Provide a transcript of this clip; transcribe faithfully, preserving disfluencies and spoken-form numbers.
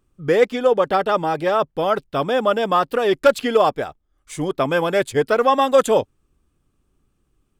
બે કિલો બટાટા માંગ્યા પણ તમે મને માત્ર એક જ કિલો આપ્યા. શું તમે મને છેતરવા માંગો છો?